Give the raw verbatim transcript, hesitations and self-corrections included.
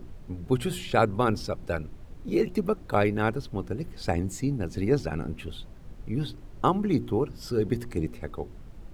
بہٕ چھس شادمان سپدان ییٚلہ تہ بہٕ کائناتس متعلق ساینسی نظریہٕ زانان چھس یس عملی طور ثٲبت کٔرتھ ہیکو۔